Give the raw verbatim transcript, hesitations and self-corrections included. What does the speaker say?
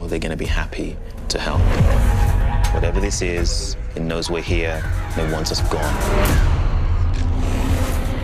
They're going to be happy to help. Whatever this is, it knows we're here and it wants us gone.